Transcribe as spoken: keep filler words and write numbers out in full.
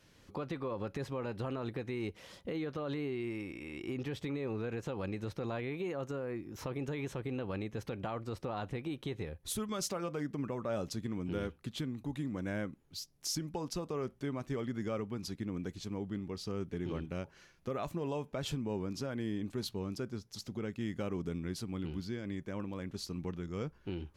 कतिको अब त्यसबाट झन् अलिकति ए यो त अलि इन्ट्रेस्टिङ नै हुँदो रहेछ भन्ने जस्तो लाग्यो कि अझ सकिन्छ कि सकिन्न भन्ने त्यस्तो डाउट जस्तो आएको थियो कि के थियो? सुरुमा स्टार्ट गर्दा एकदम डाउट आइहाल्छ, किन भन्दा किचन कुकिङ भने सिम्पल छ तर त्यो माथि अलिकति गाह्रो पनि छ, किन भन्दा किचनमा उभिनुपर्छ धेरै घन्टा। तर आफ्नो लभ प्यासन भयो भने चाहिँ अनि इन्ट्रेस्ट भयो भने चाहिँ त्यस्तो कुरा केही गाह्रो हुँदैन रहेछ मैले बुझेँ। अनि त्यहाँबाट मलाई इन्ट्रेस्ट बढ्दै गयो।